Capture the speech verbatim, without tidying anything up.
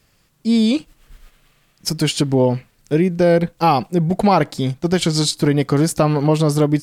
I co tu jeszcze było? Reader, a, bookmarki, to też jest rzecz, z której nie korzystam, można zrobić